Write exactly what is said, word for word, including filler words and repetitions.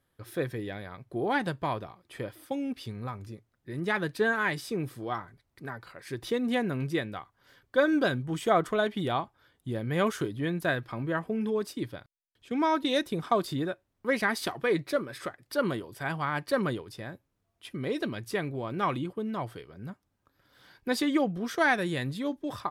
沸沸扬扬，国外的报道却风平浪静，人家的真爱幸福啊，那可是天天能见到，根本不需要出来辟谣，也没有水军在旁边烘托气氛。熊猫弟也挺好奇的，为啥小贝这么帅，这么有才华，这么有钱，却没怎么见过闹离婚闹绯闻呢？那些又不帅的，演技又不好